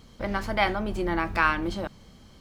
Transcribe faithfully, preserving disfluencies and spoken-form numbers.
เป็นนักแสดงต้องมีจินตนาการไม่ใช่